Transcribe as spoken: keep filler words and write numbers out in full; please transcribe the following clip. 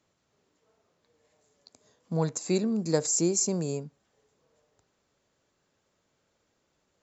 мультфильм для всей семьи